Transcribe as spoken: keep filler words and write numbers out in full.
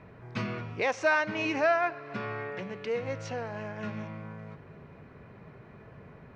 Yes, I need her in the daytime.